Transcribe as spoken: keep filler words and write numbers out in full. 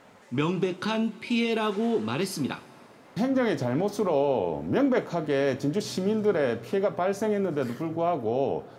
명백한 피해라고 말했습니다. 행정의 잘못으로 명백하게 진주 시민들의 피해가 발생했는데도 불구하고